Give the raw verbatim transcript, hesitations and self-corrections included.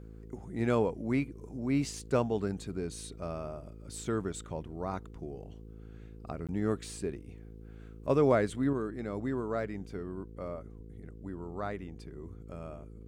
You know, we we stumbled into this uh, service called Rock Pool out of New York City. Otherwise, we were, you know, we were riding to, uh, you know, we were riding to uh,